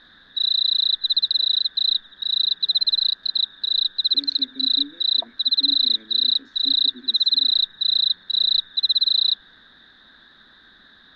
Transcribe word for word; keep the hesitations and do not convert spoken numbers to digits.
Tras la contienda, trabajó como cargador hasta su jubilación.